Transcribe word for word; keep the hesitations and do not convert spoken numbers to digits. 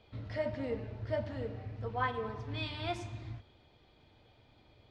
Kaboom, kaboom, the whiny ones miss.